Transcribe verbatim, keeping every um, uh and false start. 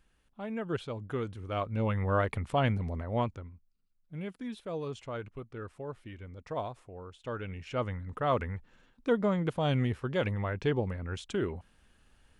I never sell goods without knowing where I can find them when I want them, and if these fellows try to put their forefeet in the trough or start any shoving and crowding, they're going to find me forgetting my table manners too.